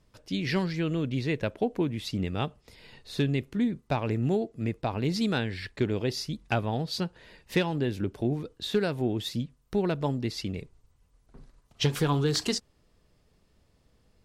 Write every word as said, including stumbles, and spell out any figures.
Jean Giono disait à propos du cinéma « Ce n'est plus par les mots mais par les images que le récit avance. Ferrandez le prouve, cela vaut aussi pour la bande dessinée. » Jacques Ferrandez, qu'est-ce